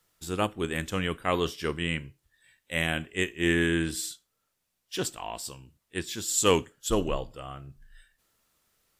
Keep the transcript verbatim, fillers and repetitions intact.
it up with Antonio Carlos Jobim, and it is just awesome. It's just so so well done.